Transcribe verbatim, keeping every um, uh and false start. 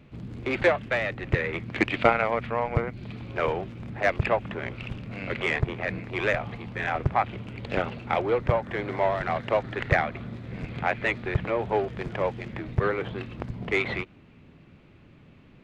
He felt bad today. Could you find out what's wrong with him? No, haven't talked to him. Mm. Again, he hadn't. He left. He's been out of pocket. Yeah. I will talk to him tomorrow, and I'll talk to Dowdy. Mm. I think there's no hope in talking to Burleson, Casey,